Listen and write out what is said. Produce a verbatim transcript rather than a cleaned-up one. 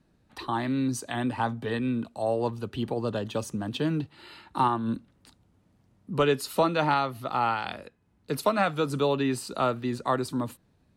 times and have been all of the people that I just mentioned. Um, but it's fun to have, uh, it's fun to have visibilities of these artists from a